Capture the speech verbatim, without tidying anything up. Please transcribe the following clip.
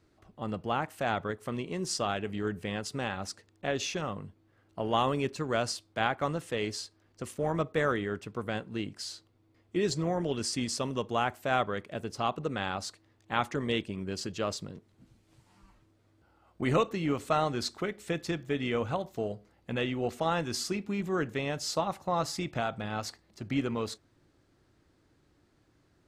on the black fabric from the inside of your advanced mask, as shown, allowing it to rest back on the face to form a barrier to prevent leaks. It is normal to see some of the black fabric at the top of the mask after making this adjustment. We hope that you have found this quick fit tip video helpful and that you will find the Sleepweaver Advanced Soft Cloth C PAP Mask to be the most